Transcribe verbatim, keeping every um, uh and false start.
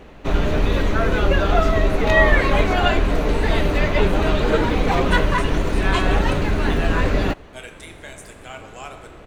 At a defense that got a lot of